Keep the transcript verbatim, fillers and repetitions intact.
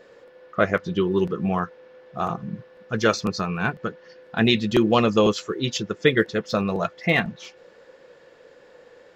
Probably have to do a little bit more um, adjustments on that, but I need to do one of those for each of the fingertips on the left hand.